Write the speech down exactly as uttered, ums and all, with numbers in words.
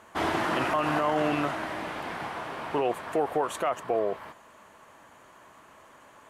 an unknown little four quart Scotch bowl.